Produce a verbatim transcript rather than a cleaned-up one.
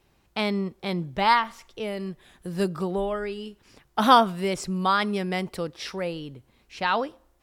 and and bask in the glory of this monumental trade, shall we?